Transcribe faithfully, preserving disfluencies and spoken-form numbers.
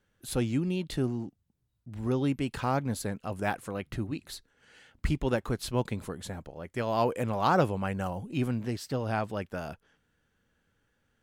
So you need to really be cognizant of that for like two weeks. People that quit smoking, for example, like they'll, and a lot of them I know, even they still have like the,